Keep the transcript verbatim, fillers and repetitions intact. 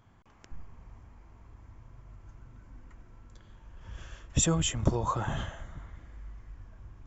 все очень плохо